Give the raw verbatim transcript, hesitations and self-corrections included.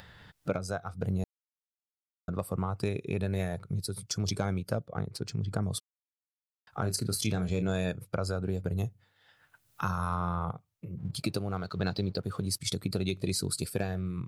v Praze a v Brně dva formáty. Jeden je něco, čemu říkáme meetup a něco, čemu říkáme hospoda. A vždycky to střídáme, že jedno je v Praze a druhé je v Brně. A díky tomu nám jakoby na ty meetupy chodí spíš takový lidi, kteří jsou z těch firem,